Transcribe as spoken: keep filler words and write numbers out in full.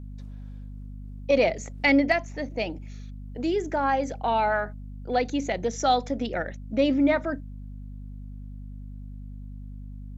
It is. And that's the thing. These guys are, like you said, the salt of the earth. They've never